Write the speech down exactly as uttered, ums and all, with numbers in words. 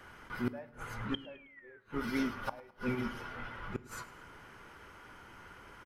Let's decide where should we hide in this.